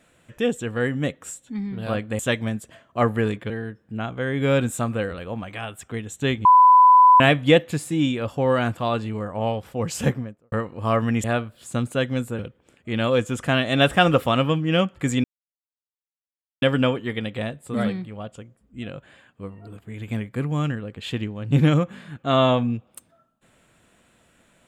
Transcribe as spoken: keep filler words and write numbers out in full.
this, they're very mixed. Mm-hmm. Yeah. Like the segments are really good, or not very good, and some that are like, oh my god, it's the greatest thing. And I've yet to see a horror anthology where all four segments or however many have some segments that, you know, it's just kind of, and that's kind of the fun of them, you know, because you never know what you're gonna get. So right. like you watch like, you know, we're either gonna get a good one or like a shitty one, you know. Um,